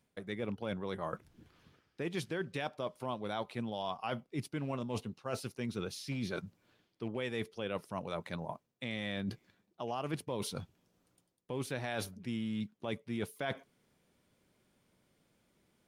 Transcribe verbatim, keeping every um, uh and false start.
Like, they get them playing really hard. They just their depth up front without Kinlaw. I've it's been one of the most impressive things of the season, the way they've played up front without Kinlaw, and a lot of it's Bosa. Bosa has the like the effect